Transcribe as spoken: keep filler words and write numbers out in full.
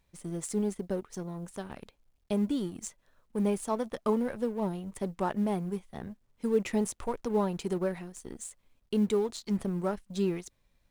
as soon as the boat was alongside, and these, when they saw that the owner of the wines had brought men with them, who would transport the wine to the warehouses, indulged in some rough jeers.